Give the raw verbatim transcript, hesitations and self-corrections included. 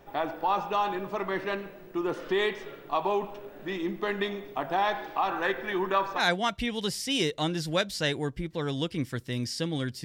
has passed on information to the states about the impending attack or likelihood of... I want people to see it on this website where people are looking for things similar to